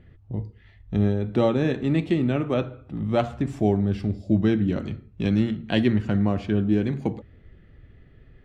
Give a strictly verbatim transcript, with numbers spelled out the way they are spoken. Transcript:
داره اینه که اینا رو باید وقتی فرمشون خوبه بیاریم. یعنی اگه میخوایم مارشال بیاریم خب